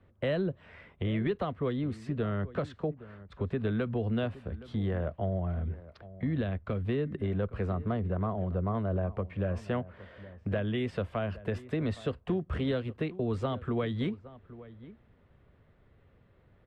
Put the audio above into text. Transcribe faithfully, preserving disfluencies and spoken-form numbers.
elle, et huit employés aussi d'un Costco du côté de Le Bourgneuf qui euh, ont euh, eu la COVID. Et là, présentement, évidemment, on demande à la population d'aller se faire tester, mais surtout priorité aux employés.